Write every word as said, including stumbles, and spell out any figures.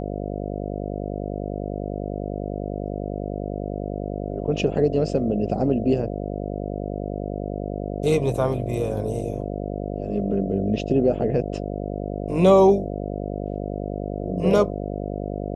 ما يكونش الحاجة دي مثلا بنتعامل بيها؟ ايه بنتعامل بيها يعني ايه؟ يعني بن- بن- بنشتري بيها حاجات؟ نو. نو.